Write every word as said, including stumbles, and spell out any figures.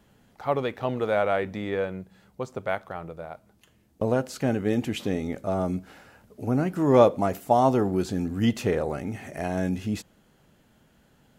How do they come to that idea, and what's the background of that? Well, that's kind of interesting. Um, when I grew up, my father was in retailing, and he